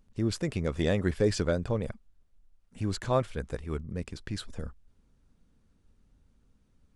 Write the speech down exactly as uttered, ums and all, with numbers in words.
He was thinking of the angry face of Antonia. He was confident that he would make his peace with her.